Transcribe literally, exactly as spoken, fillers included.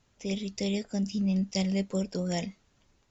Territorio continental de Portugal.